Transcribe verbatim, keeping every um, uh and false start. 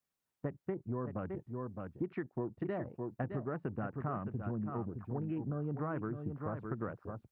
that fit your that budget. Fit your budget. Get your quote today, your quote today at Progressive dot com to join the over twenty-eight million drivers who trust Progressive.